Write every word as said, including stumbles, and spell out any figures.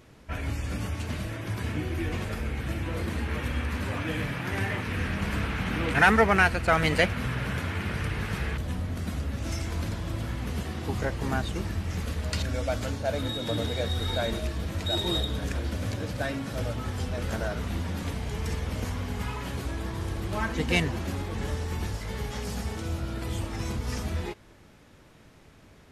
राम्रो बनाएको छ चाउमिन चाहिँ। कुखुराको मासु साह्रै मिठो बनाउँछ क्या यसको स्टाइल स्टाइल खानाहरू। चिकन